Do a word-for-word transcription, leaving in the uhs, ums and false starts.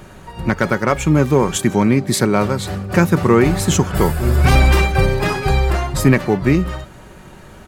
Να καταγράψουμε εδώ, στη Φωνή της Ελλάδας, κάθε πρωί στις οκτώ. Στην εκπομπή